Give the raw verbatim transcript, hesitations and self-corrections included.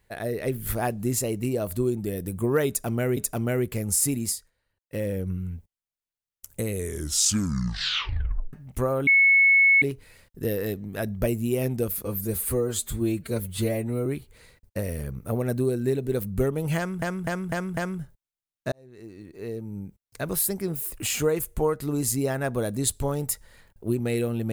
I, I've had this idea of doing the, the Great Ameri- American Cities um, uh, series. Probably the, uh, by the end of, of the first week of January. Um, I want to do a little bit of Birmingham. Ham, ham, ham, ham. Uh, um, I was thinking Shreveport, Louisiana, but at this point, we may only make